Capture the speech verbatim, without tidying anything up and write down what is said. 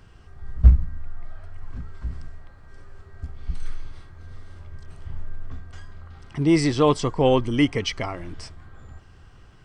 And this is also called leakage current.